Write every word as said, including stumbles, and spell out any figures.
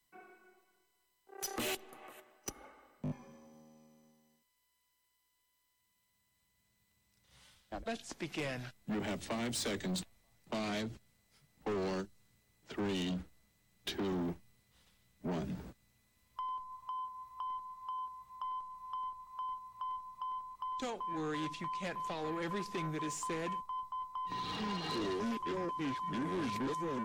Let's begin. You have five seconds. Five, four, three, two, one. Don't worry if you can't follow everything that is said.